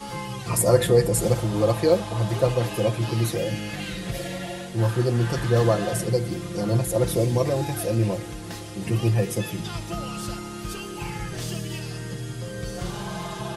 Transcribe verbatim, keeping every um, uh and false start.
هسألك شوية أسئلة في الجغرافيا وهديك أربع اختيارات لكل سؤال. المفروض إن أنت تجاوب على الأسئلة دي، يعني أنا هسألك سؤال مرة وأنت تسألني مرة ونشوف مين هيكسب فيه.